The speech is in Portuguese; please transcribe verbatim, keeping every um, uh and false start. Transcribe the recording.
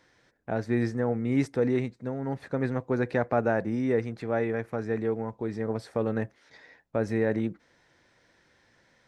Às vezes, né, um misto ali, a gente não, não fica a mesma coisa que a padaria, a gente vai, vai fazer ali alguma coisinha, como você falou, né? Fazer ali